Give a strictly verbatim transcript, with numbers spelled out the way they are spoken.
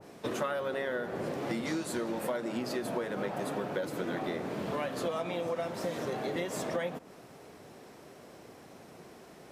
Trial and error, the user will find the easiest way to make this work best for their game. Right, so I mean what I'm saying is that it is strength